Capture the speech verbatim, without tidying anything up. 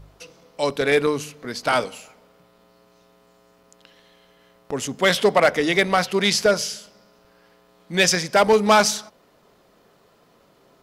hoteleros prestados. Por supuesto, para que lleguen más turistas, necesitamos más